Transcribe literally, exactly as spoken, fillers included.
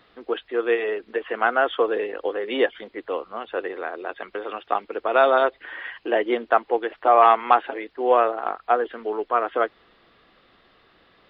en qüestió de, de setmanes o de, o de dies fins i tot, no? És a dir, la, les empreses no estaven preparades, la gent tampoc estava massa habituada a desenvolupar la seva